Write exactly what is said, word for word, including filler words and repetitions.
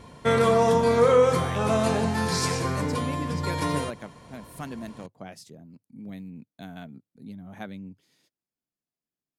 And so maybe this gets to like a, a fundamental question when, um, you know, having